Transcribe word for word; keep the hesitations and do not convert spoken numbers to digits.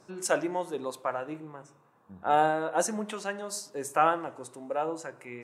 salimos de los paradigmas. Uh, hace muchos años estaban acostumbrados a que